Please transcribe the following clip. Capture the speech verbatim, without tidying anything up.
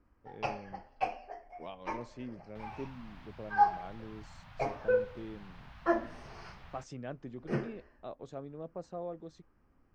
Eh, wow, no, sí, realmente lo paranormal es ciertamente mm, fascinante. Yo creo que, ah, o sea, a mí no me ha pasado algo así